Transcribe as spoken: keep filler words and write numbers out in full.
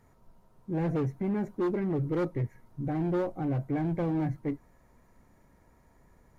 Las espinas cubren los brotes, dando a la planta un aspecto.